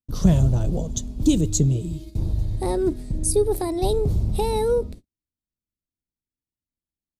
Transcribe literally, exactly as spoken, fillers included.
Crown I want. Give it to me. Um, Super Funling, help!